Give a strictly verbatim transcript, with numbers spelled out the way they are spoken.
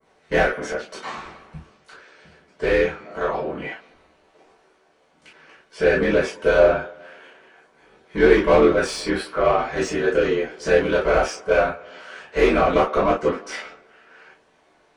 järgmiselt. Tee rahuni. See, millest Jüri palves just ka esile tõi, see, mille pärast heina lakkamatult